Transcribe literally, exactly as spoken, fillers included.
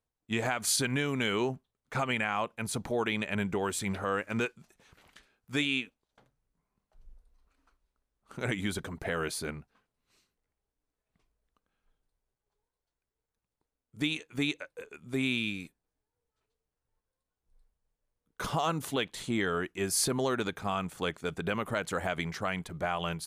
You have Sununu coming out and supporting and endorsing her. And the, the I'm going to use a comparison. The, the, the conflict here is similar to the conflict that the Democrats are having trying to balance